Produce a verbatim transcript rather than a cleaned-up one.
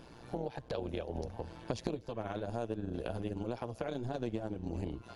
وحتى اولياء امورهم. اشكرك طبعا على هذا هذه الملاحظه، فعلا هذا جانب مهم.